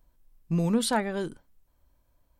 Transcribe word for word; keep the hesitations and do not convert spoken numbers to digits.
monosakkarid,